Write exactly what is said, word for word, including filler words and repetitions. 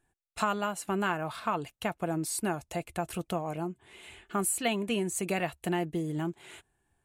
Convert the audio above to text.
Pallas var nära att halka på den snötäckta trottoaren. Han slängde in cigaretterna i bilen